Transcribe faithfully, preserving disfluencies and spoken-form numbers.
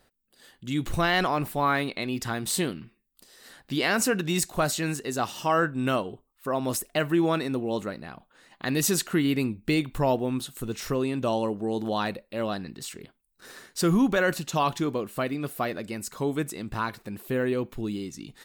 Do you plan on flying anytime soon? The answer to these questions is a hard no for almost everyone in the world right now, and this is creating big problems for the trillion-dollar worldwide airline industry. So who better to talk to about fighting the fight against COVID's impact than Ferio Pugliese,